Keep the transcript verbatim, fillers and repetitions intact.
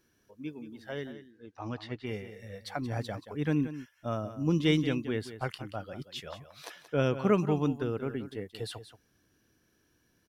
미국 미사일 방어 체계에 참여하지 않고 이런 어, 문재인 정부에서 밝힌 바가 있죠. 어, 그런 부분들을 이제 계속